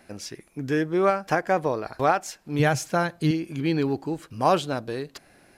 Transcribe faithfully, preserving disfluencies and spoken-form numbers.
Gdy była taka wola władz miasta i gminy Łuków, można by